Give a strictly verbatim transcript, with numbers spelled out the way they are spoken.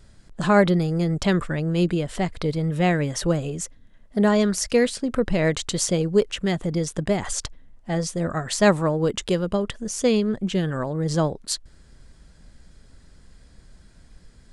The hardening and tempering may be effected in various ways, and I am scarcely prepared to say which method is the best, as there are several which give about the same general results.